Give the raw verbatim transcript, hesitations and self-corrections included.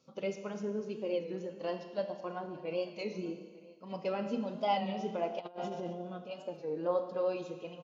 tres procesos diferentes en tres plataformas diferentes y como que van simultáneos y para que avances en uno tienes que hacer el otro y se tienen